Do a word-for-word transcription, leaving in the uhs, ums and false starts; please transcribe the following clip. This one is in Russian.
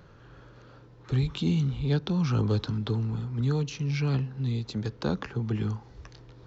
прикинь я тоже об этом думаю мне очень жаль но я тебя так люблю